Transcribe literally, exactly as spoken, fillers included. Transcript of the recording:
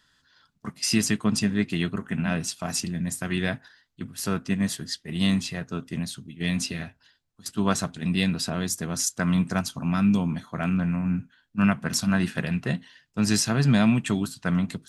porque sí estoy consciente de que yo creo que nada es fácil en esta vida y pues todo tiene su experiencia, todo tiene su vivencia, pues tú vas aprendiendo, ¿sabes? Te vas también transformando, mejorando en un, en una persona diferente. Entonces, ¿sabes? Me da mucho gusto también que pues